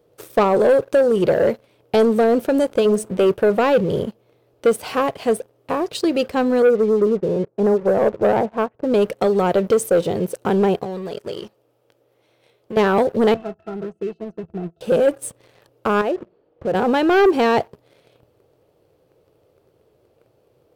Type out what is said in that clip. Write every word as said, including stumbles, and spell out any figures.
follow the leader, and learn from the things they provide me. This hat has actually become really relieving in a world where I have to make a lot of decisions on my own lately. Now, when I have conversations with my kids, I put on my mom hat.